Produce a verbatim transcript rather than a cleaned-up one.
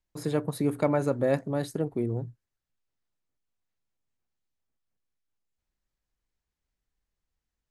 Você já conseguiu ficar mais aberto, mais tranquilo, né?